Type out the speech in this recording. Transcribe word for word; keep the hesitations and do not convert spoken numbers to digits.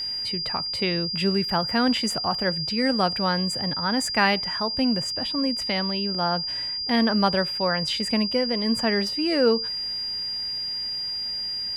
to talk to Julie Falcone. She's the author of Dear Loved Ones, An Honest Guide to Helping the Special Needs Family You Love, and a mother of four. And she's going to give an insider's view